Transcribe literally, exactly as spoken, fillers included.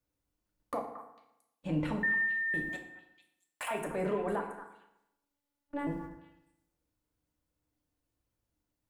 ก็เห็นทำใครจะไปรู้ล่ะนั่น